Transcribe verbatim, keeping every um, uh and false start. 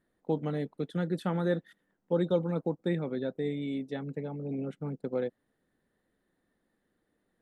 কো- মানে কিছু না কিছু আমাদের পরিকল্পনা করতেই হবে যাতে এই জ্যাম থেকে আমাদের নিরসন হতে পারে।